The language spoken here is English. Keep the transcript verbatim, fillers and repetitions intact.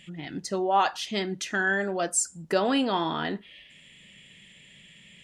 him, to watch him turn what's going on